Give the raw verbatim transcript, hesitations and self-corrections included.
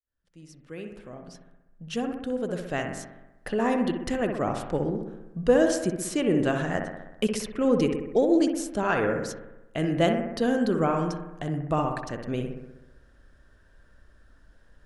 These brain throbs jumped over the fence, climbed the telegraph pole, burst its cylinder head, exploded all its tires, and then turned around and barked at me.